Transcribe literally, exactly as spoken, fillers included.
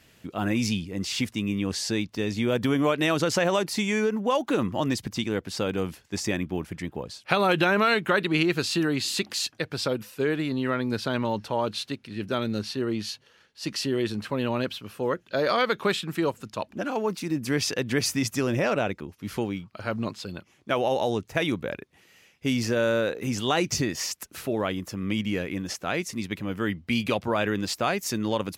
uneasy and shifting in your seat as you are doing right now as I say hello to you and welcome on this particular episode of The Sounding Board for Drinkways. Hello, Damo. Great to be here for Series six, Episode thirty, and you're running the same old tired stick as you've done in the Series six series and twenty-nine eps before it. I have a question for you off the top. No, no, I want you to address, address this Dylan Howard article before we... I have not seen it. No, I'll, I'll tell you about it. He's uh, his latest foray into media in the States, and he's become a very big operator in the States, and a lot of it's